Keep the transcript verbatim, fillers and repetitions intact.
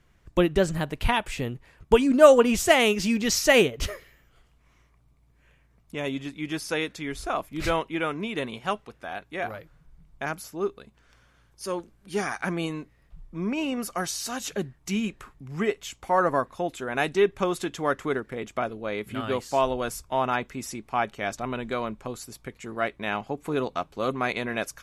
but it doesn't have the caption, but you know what he's saying, so you just say it. Yeah, you just you just say it to yourself. You don't you don't need any help with that. Yeah. Right. Absolutely. So, yeah, I mean, memes are such a deep, rich part of our culture, and I did post it to our Twitter page, by the way. If you nice. go follow us on I P C Podcast, I'm going to go and post this picture right now. Hopefully it'll upload. My internet's